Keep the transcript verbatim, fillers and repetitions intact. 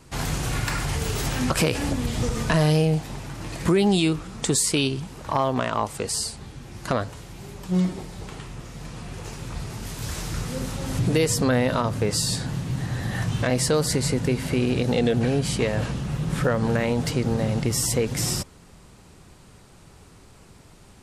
Okay, I bring you to see all my office. Come on. This is my office. I saw C C T V in Indonesia from nineteen ninety-six.